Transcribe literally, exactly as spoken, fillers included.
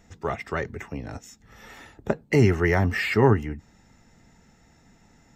brushed right between us. But Avery, I'm sure you